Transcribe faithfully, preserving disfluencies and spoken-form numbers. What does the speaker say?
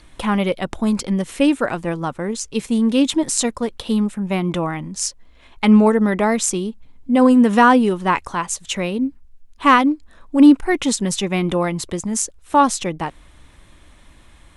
counted it a point in the favor of their lovers if the engagement circlet came from Van Doren's, and Mortimer Darcy, knowing the value of that class of trade, had, when he purchased Mister Van Doren's business, fostered that